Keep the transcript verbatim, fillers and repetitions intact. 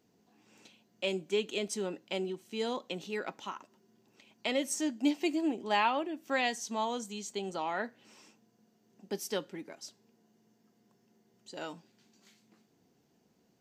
and dig into them, and you feel and hear a pop. And it's significantly loud for as small as these things are, but still pretty gross. So,